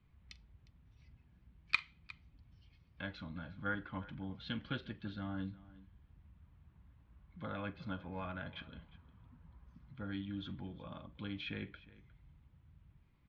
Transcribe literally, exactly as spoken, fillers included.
Excellent knife, very comfortable, simplistic design, but I like this knife a lot actually. Very usable uh, blade shape.